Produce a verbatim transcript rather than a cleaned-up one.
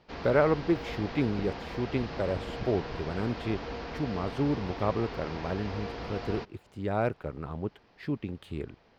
Paralympic shooting, یَتھ shooting پیرا support تہِ وَنان چھِ، چھُ معذوٗر مُقابلہٕ کرن والٮ۪ن ہٕنٛدِ خٲطرٕ اختیار کرنہٕ آمُت شوٹنگ کھیل۔